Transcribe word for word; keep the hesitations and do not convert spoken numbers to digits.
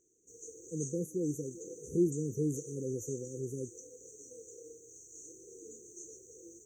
in the best way, he's like, he's one of his idols or favorite. He's like,